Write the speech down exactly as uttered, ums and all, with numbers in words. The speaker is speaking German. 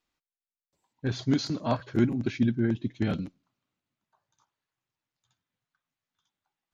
Es müssen acht Höhenunterschiede bewältigt werden.